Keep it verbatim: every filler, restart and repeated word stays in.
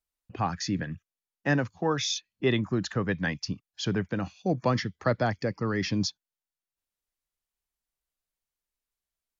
pox even. And of course, it includes COVID nineteen. So there have been a whole bunch of PrEP Act declarations.